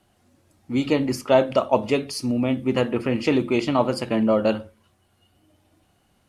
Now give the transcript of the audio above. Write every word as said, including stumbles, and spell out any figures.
We can describe the object's movement with a differential equation of a second order.